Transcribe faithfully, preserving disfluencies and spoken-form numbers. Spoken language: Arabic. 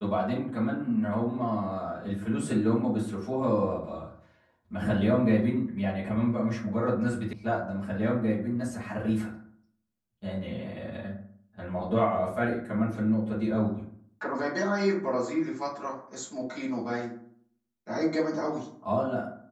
وبعدين كمان هم الفلوس اللي هم بيصرفوها مخليهم جايبين، يعني كمان بقى مش مجرد ناس بت... لا ده مخليهم جايبين ناس حريفة يعني. الموضوع فارق كمان في النقطة دي قوي. كانوا جايبين عيل برازيلي فترة اسمه كينو باين، لعيب جامد قوي. اه لا